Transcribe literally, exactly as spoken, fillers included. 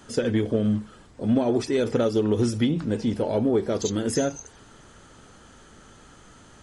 سأبيكم مو عوشت إيرترا زلو هزبي نتيجة عمو ويكاتو مأسيات